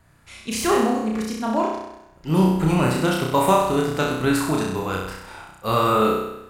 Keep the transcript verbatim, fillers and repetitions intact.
И все, и могут не пустить на борт? Ну, понимаете, да, что по факту это так и происходит, бывает.